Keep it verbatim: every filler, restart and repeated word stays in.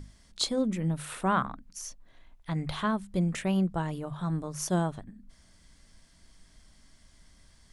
children of France, and have been trained by your humble servant.